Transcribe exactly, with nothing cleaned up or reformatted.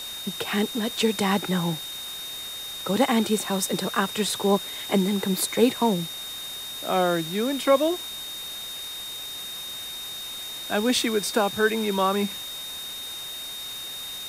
You can't let your dad know. Go to Auntie's house until after school and then come straight home. Are you in trouble? I wish he would stop hurting you, Mommy.